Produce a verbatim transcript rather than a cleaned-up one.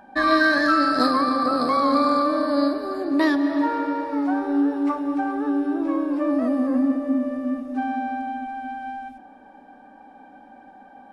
năm.